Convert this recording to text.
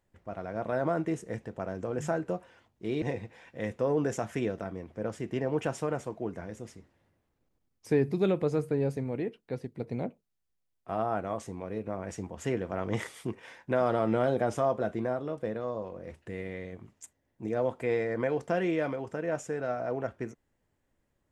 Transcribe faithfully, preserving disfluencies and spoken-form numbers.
para la garra de mantis, este para el doble salto. Y es todo un desafío también. Pero sí, tiene muchas zonas ocultas, eso sí. Sí, ¿tú te lo pasaste ya sin morir? ¿Casi platinar? Ah, no, sin morir, no, es imposible para mí. No, no, no he alcanzado a platinarlo, pero este, digamos que me gustaría, me gustaría hacer a- algunas